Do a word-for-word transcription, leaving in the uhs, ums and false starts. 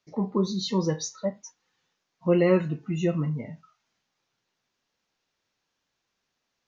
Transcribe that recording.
Ces compositions abstraites relèvent de plusieurs manières.